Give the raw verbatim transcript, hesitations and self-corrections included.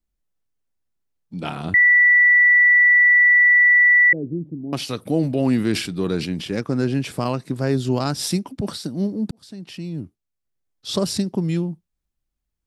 Dá. A gente mostra quão bom investidor a gente é quando a gente fala que vai zoar cinco por cento, um, um porcentinho. Só cinco mil.